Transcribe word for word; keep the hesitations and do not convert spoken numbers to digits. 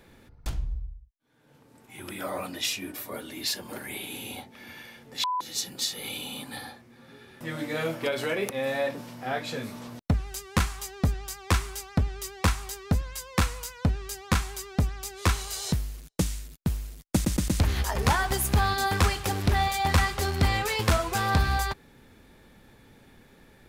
Here we are on the shoot for Lisa Marie. This shit is insane. Here we go. You guys ready? And action.